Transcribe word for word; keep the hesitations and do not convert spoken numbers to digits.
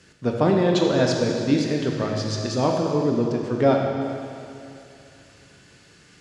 The financial aspect of these enterprises is often overlooked and forgotten.